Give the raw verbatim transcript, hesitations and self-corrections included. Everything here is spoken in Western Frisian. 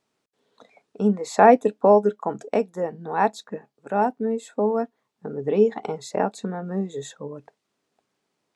Yn de Saiterpolder komt ek de Noardske wrâldmûs foar, in bedrige en seldsume mûzesoart.